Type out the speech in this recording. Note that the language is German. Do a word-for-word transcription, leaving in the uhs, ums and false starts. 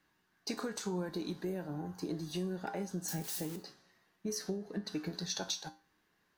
Die Kultur der Iberer, die in die Jüngere Eisenzeit fällt, wies hoch entwickelte Stadtstaaten.